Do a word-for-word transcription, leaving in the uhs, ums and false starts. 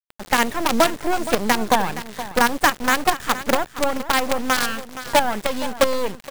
การเข้ามาเบิ้ลเครื่องเสียงดังก่อนหลังจากนั้นก็ขับรถวนไปวนมาก่อนจะยิงปืน